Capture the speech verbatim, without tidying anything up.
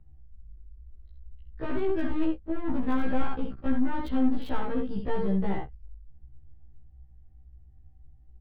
कदे कदे ऊंग नां दा इक पढ़ना छंद शामल कीता जंदा है।